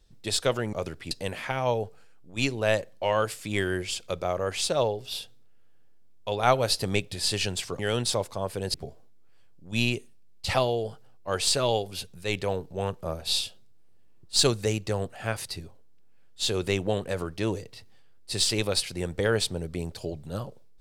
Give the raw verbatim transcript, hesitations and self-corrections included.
discovering other people and how we let our fears about ourselves allow us to make decisions for your own self-confidence. We tell ourselves they don't want us, so they don't have to, so they won't ever do it, to save us from the embarrassment of being told no.